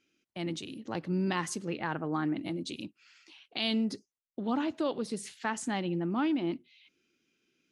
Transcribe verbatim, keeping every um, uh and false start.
energy, like massively out of alignment energy. And what I thought was just fascinating in the moment,